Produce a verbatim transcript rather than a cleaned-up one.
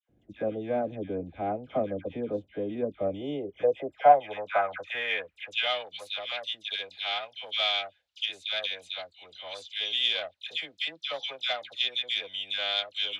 วิจารณญาณให้เดินทางเข้าในประเทศออสเตรเลียตอนนี้และติดค้างอยู่ในต่างประเทศเขาเจ้าบ่สามารถที่จะเดินทางเพราะว่าเขตชายแดนสากลของออสเตรเลียถูกปิดต่อคนต่างประเทศในเดือนมีนาเพื่อ